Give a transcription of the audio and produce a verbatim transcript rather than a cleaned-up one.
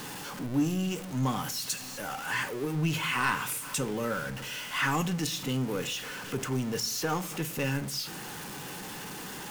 We must, uh, we have to learn how to distinguish between the self-defense